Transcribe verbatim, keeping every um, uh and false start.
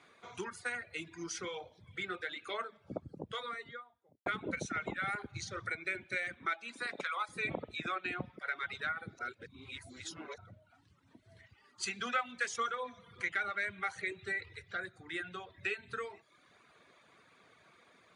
dulces e incluso vinos de licor, todo ello con gran personalidad y sorprendentes matices que lo hacen idóneo para maridar tal y su gusto. Sin duda un tesoro que cada vez más gente está descubriendo dentro